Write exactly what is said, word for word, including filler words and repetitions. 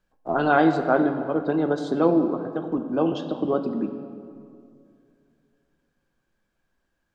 انا عايز اتعلم مهارة تانية، بس لو هتاخد لو مش هتاخد وقت كبير.